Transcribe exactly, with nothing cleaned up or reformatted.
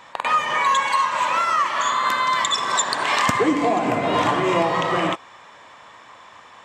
Three-pointer.